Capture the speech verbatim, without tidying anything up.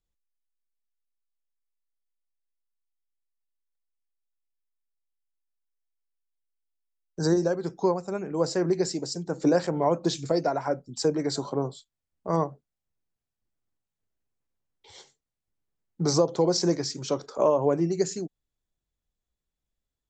زي لعيبه الكوره مثلا، اللي هو سايب ليجاسي بس انت في الاخر ما عدتش بفايده على حد، انت سايب ليجاسي وخلاص. اه بالظبط، هو بس ليجاسي مش اكتر، اه هو ليه ليجاسي.